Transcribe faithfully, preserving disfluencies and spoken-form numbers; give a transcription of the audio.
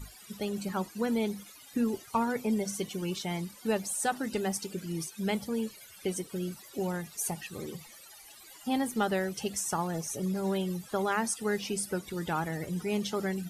thing to help women who are in this situation, who have suffered domestic abuse mentally, physically, or sexually. Hannah's mother takes solace in knowing the last words she spoke to her daughter and grandchildren